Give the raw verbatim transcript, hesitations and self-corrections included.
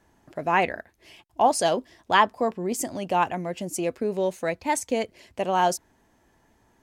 provider. Also, LabCorp recently got emergency approval for a test kit that allows